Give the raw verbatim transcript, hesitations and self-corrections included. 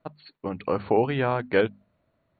und Euphoria gelten